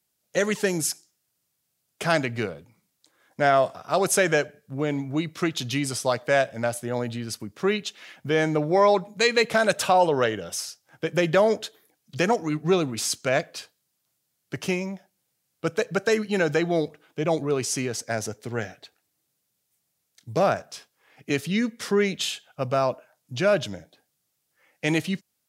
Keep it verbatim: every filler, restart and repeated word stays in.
everything's kind of good. Now, I would say that when we preach a Jesus like that, and that's the only Jesus we preach, then the world, they they kind of tolerate us. They, they don't they don't re- really respect the king, but they, but they you know they won't they don't really see us as a threat. But if you preach about judgment, and if you